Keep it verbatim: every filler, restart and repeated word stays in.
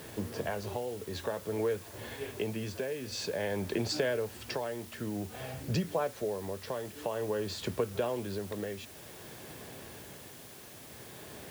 as a whole is grappling with in these days. And instead of trying to deplatform or trying to find ways to put down disinformation,